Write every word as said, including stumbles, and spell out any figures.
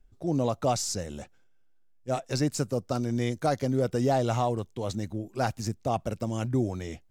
kunnolla kasseille. Ja, ja sit sä tota, niin, niin kaiken yötä jäillä haudottuas niin lähtisit taapertamaan duunia.